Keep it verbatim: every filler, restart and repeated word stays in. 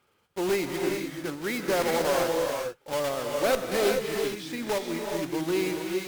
believe. You can, you can read that on our, on our webpage. You can see what we, we believe.